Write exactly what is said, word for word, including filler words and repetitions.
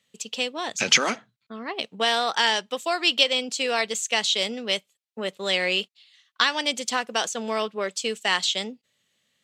B T K was. That's right. All right. Well, uh, before we get into our discussion with, with Larry, I wanted to talk about some World War Two fashion.